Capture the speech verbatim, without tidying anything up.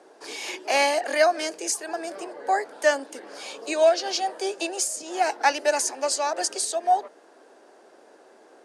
é realmente extremamente importante. E hoje a gente inicia a liberação das obras que somam